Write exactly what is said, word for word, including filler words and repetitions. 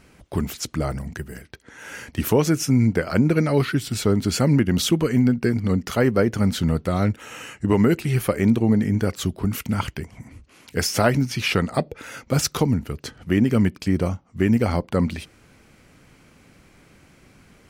Zukunftsplanung gewählt. Die Vorsitzenden der anderen Ausschüsse sollen zusammen mit dem Superintendenten und drei weiteren Synodalen über mögliche Veränderungen in der Zukunft nachdenken. Es zeichnet sich schon ab, was kommen wird. Weniger Mitglieder, weniger Hauptamtliche.